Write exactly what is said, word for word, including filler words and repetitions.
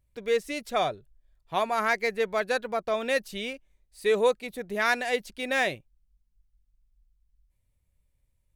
बेसी छल। हम अहाँकेँ जे बजट बतौने छी सेहो किछु ध्यान अछि कि नहि?